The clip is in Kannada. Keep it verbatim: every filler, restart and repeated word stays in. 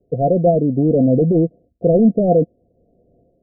ಹರದಾರಿ ದೂರ ನಡೆದು ಕ್ರೌಂಚಾರ